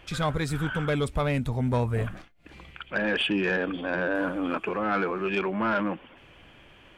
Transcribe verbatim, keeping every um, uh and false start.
Ci siamo presi tutto un bello spavento con Bove. Eh sì, è, è naturale, voglio dire, umano.